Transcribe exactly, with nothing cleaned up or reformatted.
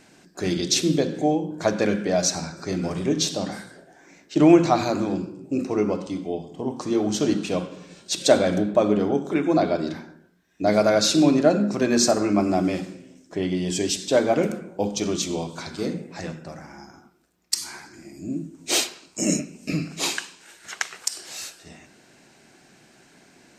그에게 침뱉고 갈대를 빼앗아 그의 머리를 치더라. 희롱을 다한 후 홍포를 벗기고 도로 그의 옷을 입혀 십자가에 못 박으려고 끌고 나가니라. 나가다가 시몬이란 구레네 사람을 만나매 그에게 예수의 십자가를 억지로 지워 가게 하였더라. 아멘.